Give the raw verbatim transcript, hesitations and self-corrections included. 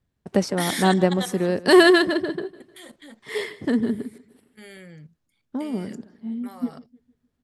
私は何でもする。うん。そうで、ですね。まあ、